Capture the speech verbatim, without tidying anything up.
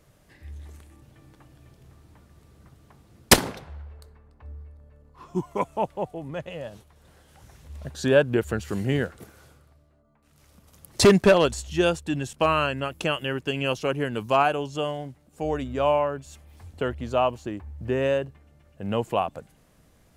Oh man, I can see that difference from here. ten pellets just in the spine, not counting everything else right here in the vital zone, forty yards. Turkey's obviously dead and no flopping.